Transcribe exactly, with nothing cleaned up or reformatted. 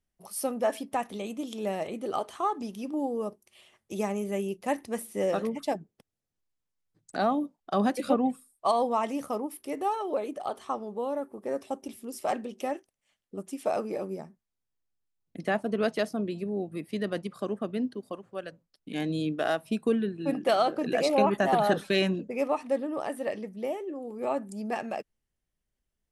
خصوصا بقى في بتاعة العيد ال- عيد الأضحى بيجيبوا يعني زي كارت بس خروف. خشب. اه، او هاتي كده. خروف. اه وعليه خروف كده وعيد أضحى مبارك وكده، تحطي الفلوس في قلب الكارت. لطيفة قوي قوي يعني. انت عارفه دلوقتي اصلا بيجيبوا بي- في دباديب خروفه بنت وخروف ولد، يعني بقى في كل كنت اه ال- كنت جايبة الاشكال بتاعت واحدة الخرفان. كنت جايبة واحدة لونه أزرق لبلال وبيقعد يمقمق